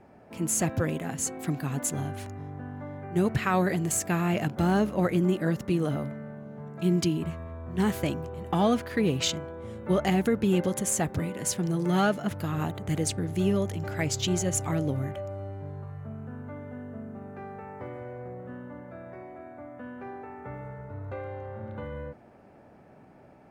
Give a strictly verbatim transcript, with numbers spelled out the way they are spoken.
can separate us from God's love. No power in the sky above or in the earth below. Indeed, nothing in all of creation will ever be able to separate us from the love of God that is revealed in Christ Jesus our Lord.